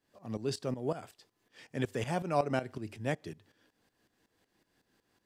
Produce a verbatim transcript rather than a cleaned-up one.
on a list on the left. And if they haven't automatically connected,